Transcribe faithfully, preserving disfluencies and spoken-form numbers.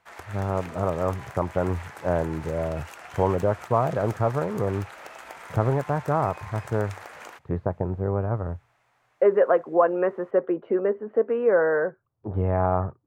uh, I don't know, something, and uh, pulling the deck slide, uncovering, and covering it back up after two seconds or whatever. Is it like one Mississippi, two Mississippi, or? Yeah,